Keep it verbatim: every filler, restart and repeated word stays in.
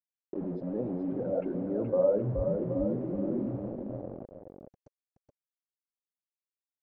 It is named after nearby by by